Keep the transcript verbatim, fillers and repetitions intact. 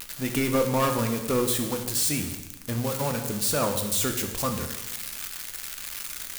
They gave up marveling at those who went to sea, and went on it themselves in search of plunder.